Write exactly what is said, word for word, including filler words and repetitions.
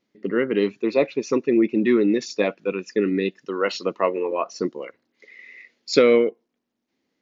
the derivative, there's actually something we can do in this step that is going to make the rest of the problem a lot simpler. So